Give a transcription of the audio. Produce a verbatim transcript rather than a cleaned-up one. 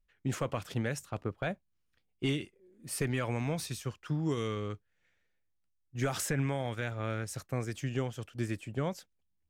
une fois par trimestre à peu près. Et ces meilleurs moments, c'est surtout euh, du harcèlement envers euh, certains étudiants, surtout des étudiantes,